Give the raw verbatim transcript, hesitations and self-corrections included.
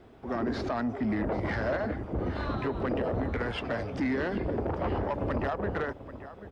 अफगानिस्तान की लेडी है जो पंजाबी ड्रेस पहनती है और पंजाबी ड्रेस